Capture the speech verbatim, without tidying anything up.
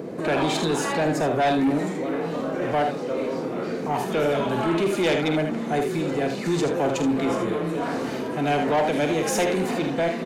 Traditional strengths are well known, but after the duty-free agreement, I feel there are huge opportunities here. And I have got a very exciting feedback